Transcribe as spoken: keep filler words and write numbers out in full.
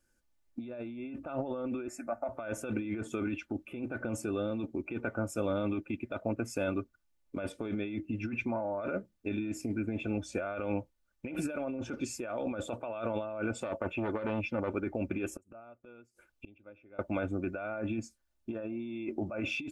E aí tá rolando esse bafafá, essa briga sobre, tipo, quem tá cancelando, por que tá cancelando, o que que tá acontecendo. Mas foi meio que de última hora, eles simplesmente anunciaram, nem fizeram um anúncio oficial, mas só falaram lá, olha só, a partir de agora a gente não vai poder cumprir essas datas, a gente vai chegar com mais novidades. E aí o baixista